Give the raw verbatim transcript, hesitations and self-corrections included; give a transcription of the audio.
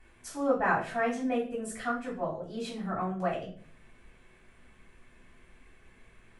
flew about, trying to make things comfortable, each in her own way.